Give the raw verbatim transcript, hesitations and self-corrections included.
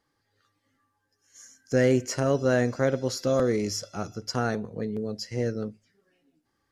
They tell their incredible stories at the time when you want to hear them.